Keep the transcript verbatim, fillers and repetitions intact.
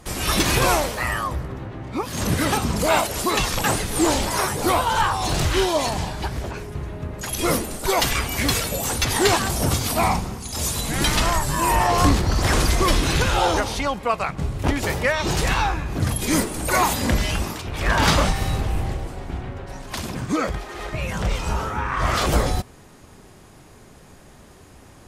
Your shield, brother! Use it, yeah?